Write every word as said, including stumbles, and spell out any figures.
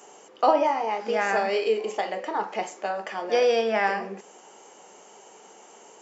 Oh ya ya I think yeah. so it it's like the kind of pastel colour yeah yeah yeah things